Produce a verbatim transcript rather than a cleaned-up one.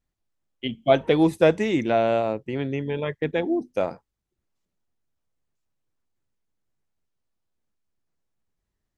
¿Y cuál te gusta a ti? La, dime, dime la que te gusta.